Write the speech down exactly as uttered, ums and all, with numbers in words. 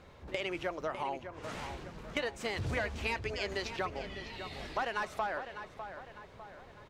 The enemy jungle, they're home. Get a tent. We are camping in this jungle. Light a nice fire.